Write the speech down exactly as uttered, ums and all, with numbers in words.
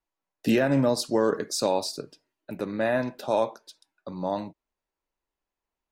The animals were exhausted, and the men talked among